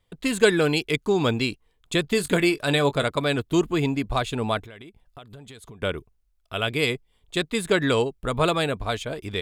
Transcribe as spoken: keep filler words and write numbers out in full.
ఛత్తీస్గఢ్లోని ఎక్కువ మంది ఛత్తీస్గఢీ అనే ఒక రకమైన తూర్పు హిందీ భాషను మాట్లాడి అర్థం చేసుకుంటారు, అలాగే ఛత్తీస్గఢ్లో ప్రబలమైన భాష ఇదే.